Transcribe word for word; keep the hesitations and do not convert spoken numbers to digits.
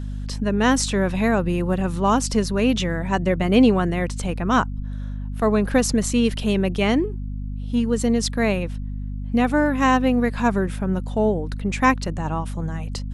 The master of Harrowby would have lost his wager had there been anyone there to take him up. For when Christmas Eve came again, he was in his grave, never having recovered from the cold contracted that awful night.